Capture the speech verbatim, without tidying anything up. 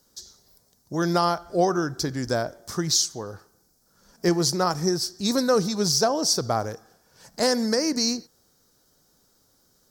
were not ordered to do that. Priests were. It was not his, even though he was zealous about it. And maybe